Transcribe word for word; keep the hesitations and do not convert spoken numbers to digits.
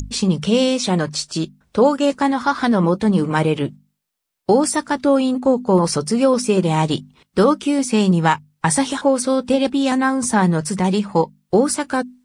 市に経営者の父、陶芸家の母のもとに生まれる。大阪桐蔭高校卒業生であり、同級生には朝日放送テレビアナウンサーの津田里穂、大阪